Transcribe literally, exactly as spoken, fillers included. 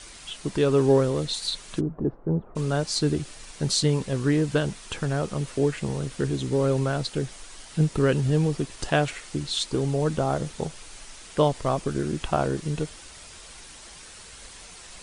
with the other royalists to a distance from that city, and seeing every event turn out unfortunately for his royal master, and threaten him with a catastrophe still more direful, thought proper to retire into